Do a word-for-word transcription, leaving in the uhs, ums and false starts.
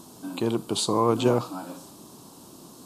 Get it, Basaja.